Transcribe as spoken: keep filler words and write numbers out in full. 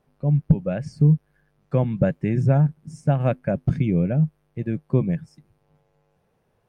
Campobasso, Gambattesa, Saracapriola et de Commercy.